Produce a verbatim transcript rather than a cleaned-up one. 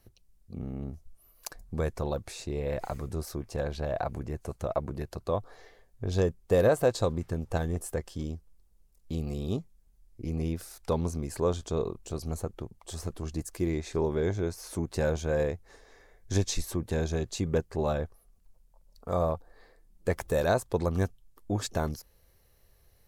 mm, bude to lepšie a budú súťaže a bude toto a bude toto. Že teraz začal byť ten tanec taký iný, iný v tom zmysle, že čo, čo, sme sa tu, čo sa tu vždycky riešilo, vieš, že súťaže, že či súťaže, či betle. Uh, tak teraz podľa mňa už tanc